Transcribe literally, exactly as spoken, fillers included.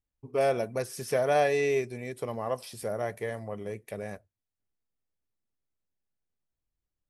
خد بالك بس سعرها ايه دنيته، انا معرفش سعرها كام ولا ايه الكلام.